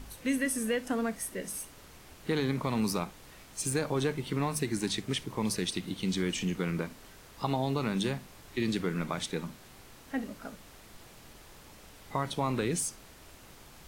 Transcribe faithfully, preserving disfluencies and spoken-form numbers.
Biz de sizleri tanımak isteriz. Gelelim konumuza. Size Ocak iki bin on sekiz'de çıkmış bir konu seçtik ikinci ve üçüncü bölümde. Ama ondan önce birinci bölümle başlayalım. Hadi bakalım. Part bir'dayız.